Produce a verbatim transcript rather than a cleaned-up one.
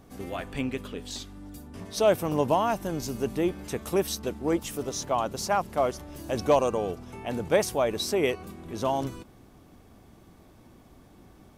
the Waipinga Cliffs. So from leviathans of the deep to cliffs that reach for the sky, the South Coast has got it all. And the best way to see it is on